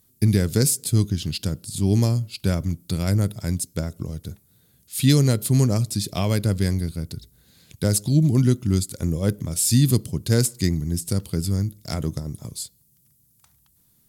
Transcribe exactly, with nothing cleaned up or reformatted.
In der westtürkischen Stadt Soma sterben dreihunderteins Bergleute. vierhundertfünfundachtzig Arbeiter werden gerettet. Das Grubenunglück löst erneut massive Proteste gegen Ministerpräsident Erdogan aus.